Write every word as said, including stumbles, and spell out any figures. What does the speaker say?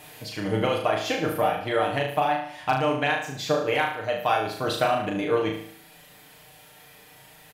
Mister who goes by Sugar Fried here on HeadFi. I've known Matt since shortly after HeadFi was first founded in the early